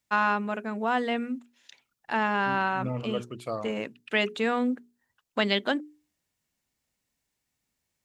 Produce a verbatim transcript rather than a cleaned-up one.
a Morgan Wallen, a No, no lo he escuchado. este, Brett Young. Bueno, el con